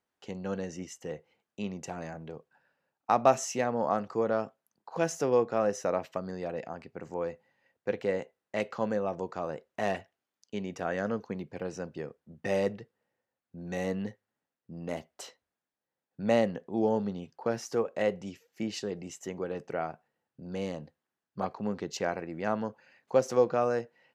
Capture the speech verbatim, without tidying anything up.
che non esiste in italiano. Abbassiamo ancora. Questa vocale sarà familiare anche per voi, perché è come la vocale E in italiano, quindi per esempio bed, men, net. Men, uomini, questo è difficile distinguere tra man, ma comunque ci arriviamo. Questa vocale